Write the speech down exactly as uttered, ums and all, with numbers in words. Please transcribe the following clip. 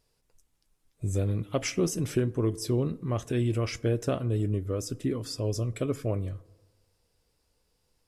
Seinen Abschluss in Filmproduktion machte er jedoch später an der University of Southern California.